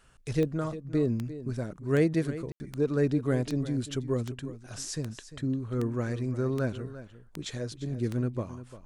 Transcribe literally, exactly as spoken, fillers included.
It had not been without great difficulty that Lady Grant induced her brother to assent to her writing the letter which has been given above.